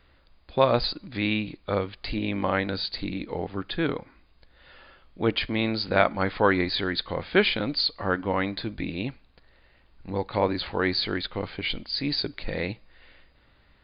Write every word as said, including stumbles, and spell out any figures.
plus v of t minus t over two, which means that my Fourier series coefficients are going to be, we'll call these Fourier series coefficients c sub k,